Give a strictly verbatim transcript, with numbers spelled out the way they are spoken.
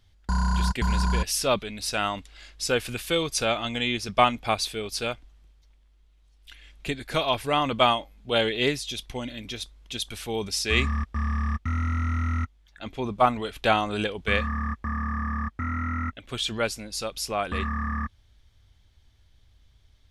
just giving us a bit of sub in the sound. So for the filter, I'm going to use a bandpass filter. Keep the cutoff round about where it is, just pointing just just before the C, and pull the bandwidth down a little bit, and push the resonance up slightly.